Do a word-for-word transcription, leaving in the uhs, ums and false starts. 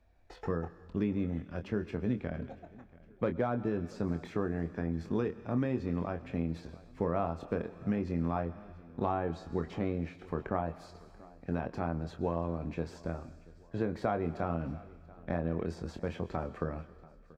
for leading a church of any kind. But God did some extraordinary things. Amazing life changed for us, but amazing life lives were changed for Christ in that time as well. And just um, it was an exciting time, and it was a special time for us.